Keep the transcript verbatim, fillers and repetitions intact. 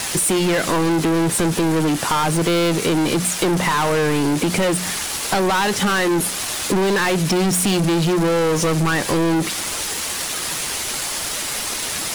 see your own doing something really positive, and it's empowering, because a lot of times when I do see visuals of my own